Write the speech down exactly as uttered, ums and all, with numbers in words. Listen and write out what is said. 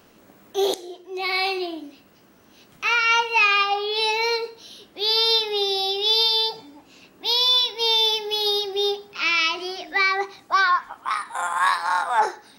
Darling, I love you. Wee wee wee, wee wee wee wee. I did wow wow wow.